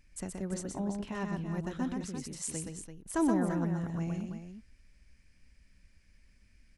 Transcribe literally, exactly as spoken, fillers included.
said there was an old cabin where the hunters used to sleep, somewhere around that way.